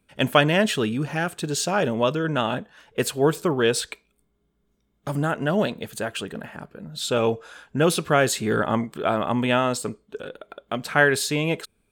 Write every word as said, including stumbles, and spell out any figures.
And financially, you have to decide on whether or not it's worth the risk of not knowing if it's actually going to happen. So no surprise here. I'm, I'm be honest, I'm, I'm tired of seeing it.